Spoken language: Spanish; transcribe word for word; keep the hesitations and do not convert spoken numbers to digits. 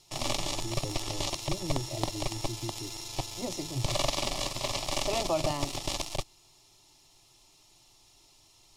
Yo sí, eso es lo importante.